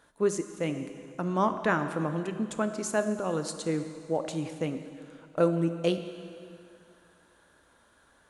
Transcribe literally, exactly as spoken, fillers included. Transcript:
Exquisite thing, and marked down from one hundred twenty-seven dollars to, what do you think, only eight